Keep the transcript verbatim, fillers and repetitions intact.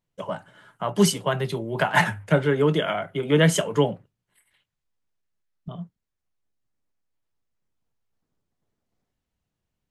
欢啊，不喜欢的就无感，它是有点儿有有点小众啊。